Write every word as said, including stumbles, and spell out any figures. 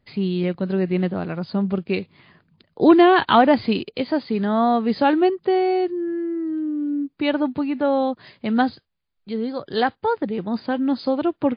Sí, yo encuentro que tiene toda la razón, porque una, ahora sí, es así, ¿no? Visualmente mmm, pierdo un poquito, es más, yo digo, la podremos usar nosotros por